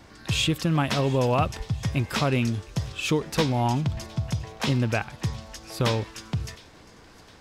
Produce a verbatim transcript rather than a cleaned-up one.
shifting my elbow up and cutting short to long in the back. So